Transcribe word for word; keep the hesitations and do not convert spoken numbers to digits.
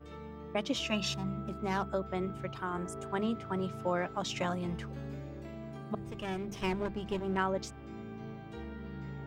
Registration is now open for Tom's twenty twenty-four Australian tour. Once again, Tam will be giving knowledge